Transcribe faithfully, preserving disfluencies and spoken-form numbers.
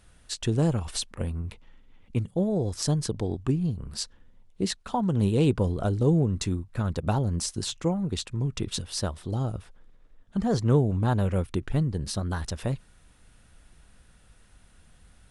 to their offspring, in all sensible beings, is commonly able alone to counterbalance the strongest motives of self-love, and has no manner of dependence on that effect.